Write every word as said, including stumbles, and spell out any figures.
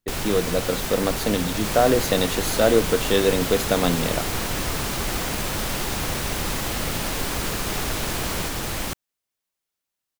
L'obiettivo della trasformazione digitale sia necessario procedere in questa maniera.